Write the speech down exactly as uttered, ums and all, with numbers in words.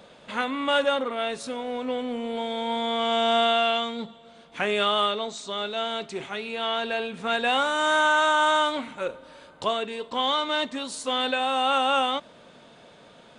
محمد رسول الله. حي على الصلاة حي على الفلاح قد قامت الصلاة.